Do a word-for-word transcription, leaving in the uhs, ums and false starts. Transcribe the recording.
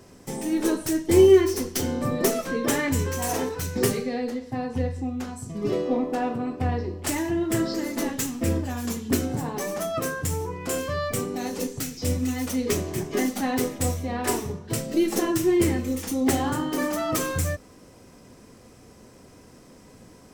Se você tem atitude, se vai ligar. Chega de fazer fumaça, me contar vantagem. Quero ver chegar junto pra me juntar. Me fazer sentir mais direito, apertar o próprio alvo, me fazendo suar.